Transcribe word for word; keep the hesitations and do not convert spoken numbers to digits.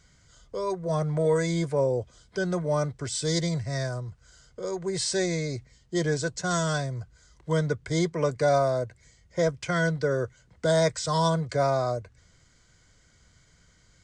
Uh, one more evil than the one preceding him. Uh, we see it is a time when the people of God have turned their backs on God